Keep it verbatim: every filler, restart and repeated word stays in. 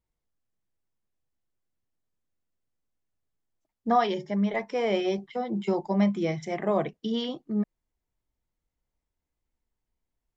No, y es que mira que de hecho yo cometía ese error y